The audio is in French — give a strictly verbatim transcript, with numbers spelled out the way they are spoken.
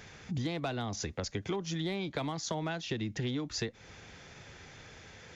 bien balancé. Parce que Claude Julien, il commence son match, il y a des trios, puis c'est